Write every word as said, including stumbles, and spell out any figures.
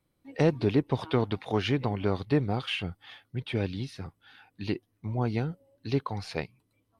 Aide les porteurs de projets dans leurs démarches, mutualise les moyens, les conseille.